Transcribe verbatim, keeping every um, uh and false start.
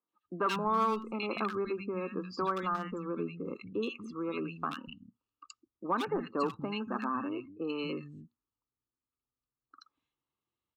The morals in it are really good. The storylines are really good. It's really funny. One of the dope things about it is